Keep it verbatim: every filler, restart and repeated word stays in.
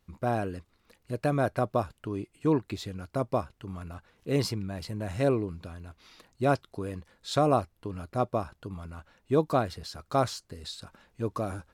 päälle. Ja tämä tapahtui julkisena tapahtumana, ensimmäisenä helluntaina, jatkuen salattuna tapahtumana jokaisessa kasteessa, joka